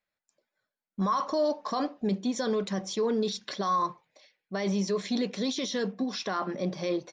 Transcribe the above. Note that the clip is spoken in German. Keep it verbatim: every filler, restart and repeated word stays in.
Marco kommt mit dieser Notation nicht klar, weil sie so viele griechische Buchstaben enthält.